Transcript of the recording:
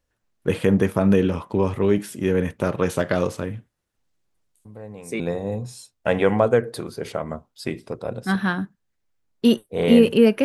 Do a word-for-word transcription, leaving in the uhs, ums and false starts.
de gente fan de los cubos Rubik's y deben estar resacados ahí. Nombre en Sí. inglés. And Your Mother Too se llama. Sí, total, así. Ajá. ¿Y, y, Eh, y de qué